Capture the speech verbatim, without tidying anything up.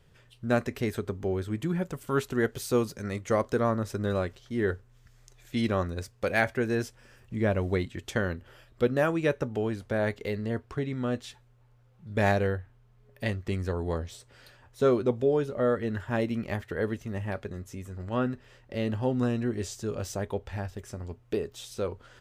Not the case with The Boys. We do have the first three episodes, and they dropped it on us, and they're like, here, feed on this. But after this, you gotta wait your turn. But now we got The Boys back, and they're pretty much badder, and things are worse. So the boys are in hiding after everything that happened in season one, and Homelander is still a psychopathic son of a bitch. So